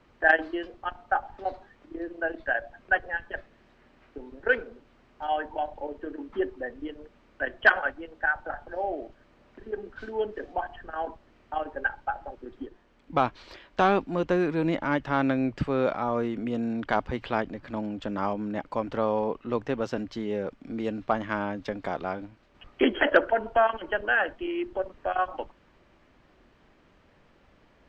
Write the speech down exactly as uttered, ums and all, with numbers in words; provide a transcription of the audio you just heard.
ដែលយើងអត់តក់ស្លុតយើងនៅតែផ្ដាច់ញាចិត្តជំរុញឲ្យបងប្អូនជនរួមជាតិដែលមានតែចង់ឲ្យមានការផ្លាស់ប្ដូរត្រៀមខ្លួនទៅបោះឆ្នោតឲ្យគណៈបកសង្គ្រោះជាតិបាទតើមើលទៅរឿងនេះអាចថានឹងធ្វើឲ្យមានការភ័យខ្លាចនៅក្នុងចំណោមអ្នកគ្រប់គ្រងលោកទេបើសិនជាមានបញ្ហាអញ្ចឹងកើតឡើងគេចេះតែប៉ុនប៉ងអញ្ចឹងដែរគេប៉ុនប៉ង